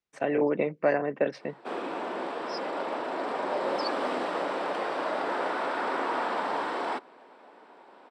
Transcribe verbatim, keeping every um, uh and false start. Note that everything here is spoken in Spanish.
salubre para meterse. Sí, totalmente, la verdad, sí.